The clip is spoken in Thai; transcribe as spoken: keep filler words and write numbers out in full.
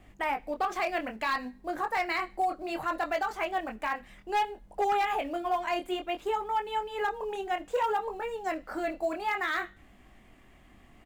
แต่กูต้องใช้เงินเหมือนกันมึงเข้าใจไหมกูมีความจำเป็นต้องใช้เงินเหมือนกันเงินกูยังเห็นมึงลงไอจีไปเที่ยวโน่นนี่นี่แล้วมึงมีเงินเที่ยวแล้วมึงไม่มีเงินคืนกูเนี่ยนะ